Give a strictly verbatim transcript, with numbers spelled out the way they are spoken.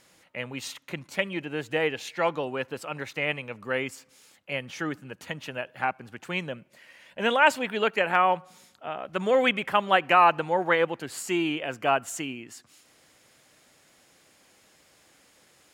And we continue to this day to struggle with this understanding of grace and truth and the tension that happens between them. And then last week we looked at how uh, the more we become like God, the more we're able to see as God sees.